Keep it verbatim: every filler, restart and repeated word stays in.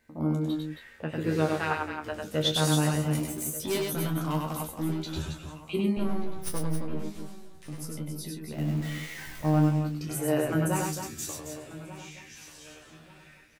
und dafür gesorgt haben, dass der Stamm weiterhin existiert, sondern auch aufgrund Bindung zum, zu den Zyklen. Und diese, man sagt,